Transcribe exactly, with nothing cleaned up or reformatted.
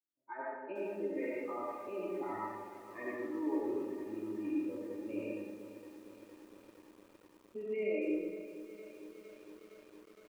an increment of income and glory in Jesus' name. Today,